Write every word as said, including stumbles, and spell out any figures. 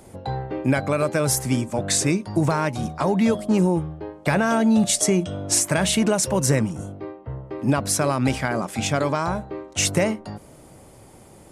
Nakladatelství Voxy uvádí audioknihu Kanálníčci strašidla z podzemí. Napsala Michaela Fischerová, čte